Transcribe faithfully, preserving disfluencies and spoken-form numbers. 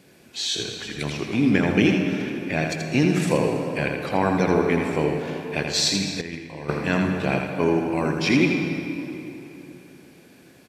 So you can also email me at info at carm dot org, info at c a r m dot org.